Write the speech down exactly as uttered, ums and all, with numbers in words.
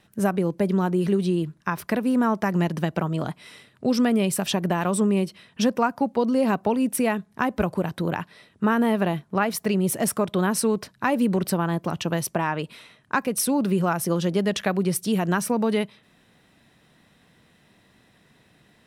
Zabil päť mladých ľudí a v krvi mal takmer dve promile. Už menej sa však dá rozumieť, že tlaku podlieha polícia aj prokuratúra. Manévre, livestreamy z eskortu na súd, aj vyburcované tlačové správy. A keď súd vyhlásil, že dedečka bude stíhať na slobode,